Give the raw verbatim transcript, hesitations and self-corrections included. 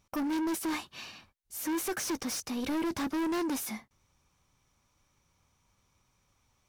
ごめんなさい。創作者としていろいろ多忙なんです。